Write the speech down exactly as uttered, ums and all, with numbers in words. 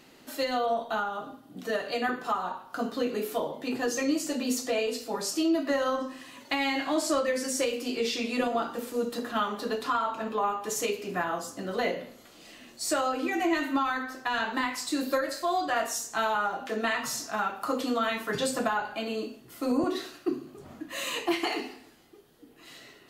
Fill uh, the inner pot completely full, because there needs to be space for steam to build, and also there's a safety issue. You don't want the food to come to the top and block the safety valves in the lid. So here they have marked uh, max two-thirds full. That's uh, the max uh, cooking line for just about any food.